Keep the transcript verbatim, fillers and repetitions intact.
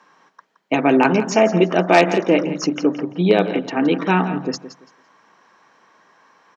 Er war lange Zeit Mitarbeiter der Encyclopædia Britannica und des